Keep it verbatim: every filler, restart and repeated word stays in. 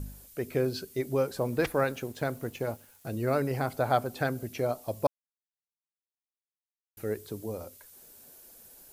because it works on differential temperature, and you only have to have a temperature above for it to work.